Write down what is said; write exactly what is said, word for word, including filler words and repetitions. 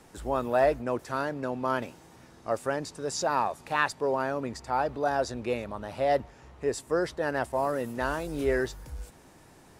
One leg, no time, no money. Our friends to the south, Casper, Wyoming's Ty Blasingame on the head, his first N F R in nine years.